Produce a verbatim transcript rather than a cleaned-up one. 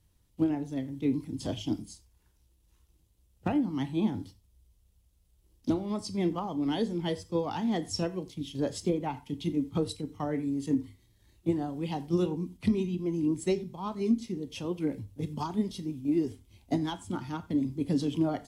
when I was there doing concessions. Probably on my hand. No one wants to be involved. When I was in high school, I had several teachers that stayed after to do poster parties, and you know, we had little committee meetings. They bought into the children. They bought into the youth, and that's not happening because there's no